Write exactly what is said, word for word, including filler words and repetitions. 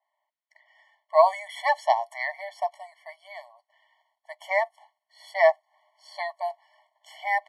For all you chefs out there, here's something for you. The Camp Chef Sherpa Camp